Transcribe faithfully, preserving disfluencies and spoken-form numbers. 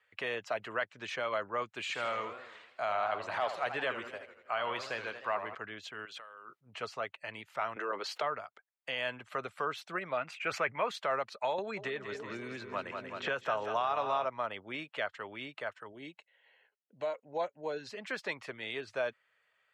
Kids. I directed the show. I wrote the show. Uh, I was the house. I did everything. I always say that Broadway producers are just like any founder of a startup. And for the first three months, just like most startups, all we did was lose money. Just a lot, a lot of money, week after week after week. But what was interesting to me is that